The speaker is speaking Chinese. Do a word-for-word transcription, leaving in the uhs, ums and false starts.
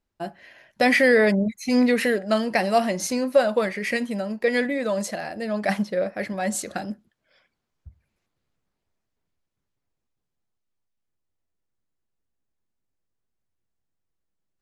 但是你一听就是能感觉到很兴奋，或者是身体能跟着律动起来那种感觉，还是蛮喜欢的。